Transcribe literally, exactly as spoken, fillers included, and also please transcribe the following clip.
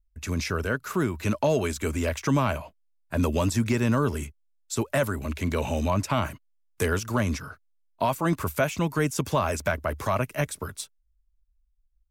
to ensure their crew can always go the extra mile, and the ones who get in early so everyone can go home on time. There's Grainger, offering professional-grade supplies backed by product experts